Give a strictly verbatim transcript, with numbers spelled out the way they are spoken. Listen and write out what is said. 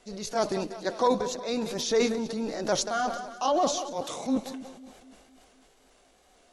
Die staat in Jacobus één vers zeventien en daar staat alles wat goed